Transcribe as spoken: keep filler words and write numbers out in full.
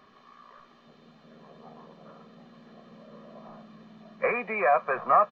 A D F is not